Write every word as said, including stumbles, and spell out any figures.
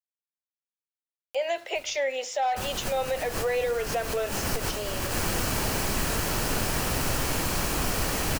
In the picture, he saw each moment a greater resemblance to Jean.